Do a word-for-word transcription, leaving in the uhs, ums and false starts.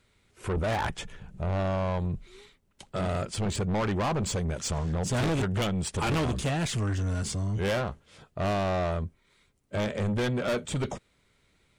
for that. Um, uh, somebody said Marty Robbins sang that song. Don't put your guns to I know the Cash version of that song. Yeah. Uh, and, and then uh, to the